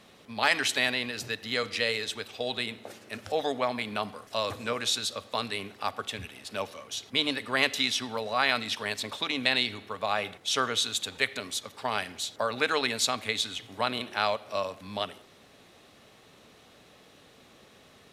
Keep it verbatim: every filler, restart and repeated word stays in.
My understanding is that D O J is withholding an overwhelming number of notices of funding opportunities, N O F Os, meaning that grantees who rely on these grants, including many who provide services to victims of crimes, are literally in some cases running out of money.